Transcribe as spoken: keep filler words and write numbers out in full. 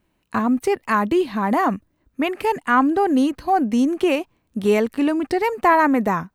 ᱟᱢ ᱪᱮᱫ ᱟᱹᱰᱤ ᱦᱟᱲᱟᱢ, ᱢᱮᱱᱠᱷᱟᱱ ᱟᱢ ᱫᱚ ᱱᱤᱛ ᱦᱚᱸ ᱫᱤᱱ ᱜᱮ ᱜᱮᱞ ᱠᱤᱞᱳᱢᱤᱴᱟᱨᱮᱢ ᱛᱟᱲᱟᱢ ᱮᱫᱟ !